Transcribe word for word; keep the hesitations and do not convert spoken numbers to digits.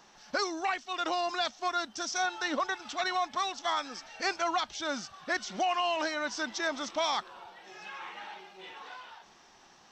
who rifled it home left-footed to send the one hundred twenty-one Pools fans into raptures. It's one all here at St James's Park.